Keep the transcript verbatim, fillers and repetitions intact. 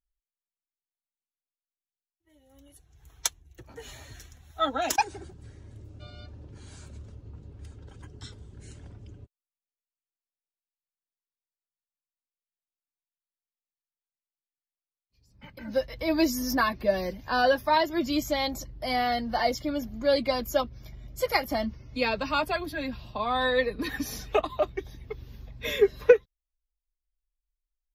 All right. The, it was just not good. Uh, the fries were decent, and the ice cream was really good, so six out of ten. Yeah, the hot dog was really hard, and the sauce